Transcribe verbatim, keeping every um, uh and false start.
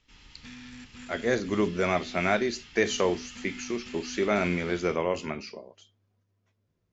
Aquest grup de mercenaris té sous fixos que oscil·len en milers de dòlars mensuals.